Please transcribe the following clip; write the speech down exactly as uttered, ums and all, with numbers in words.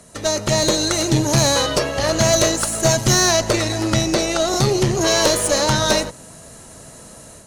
بكلمها انا لسه فاكر من يومها ساعة